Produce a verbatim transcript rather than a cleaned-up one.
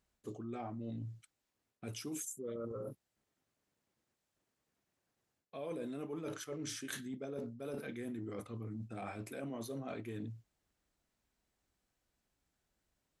كلها عموما. هتشوف. اه لان انا بقول لك شرم الشيخ دي بلد بلد اجانب، يعتبر انت هتلاقي معظمها اجانب.